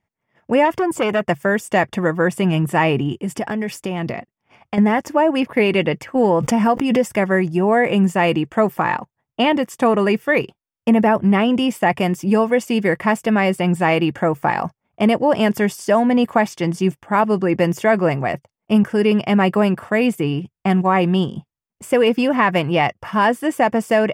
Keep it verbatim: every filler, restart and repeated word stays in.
We often say that the first step to reversing anxiety is to understand it. And that's why we've created a tool to help you discover your anxiety profile. And it's totally free. In about ninety seconds, you'll receive your customized anxiety profile, and it will answer so many questions you've probably been struggling with, including, am I going crazy and why me? So if you haven't yet, pause this episode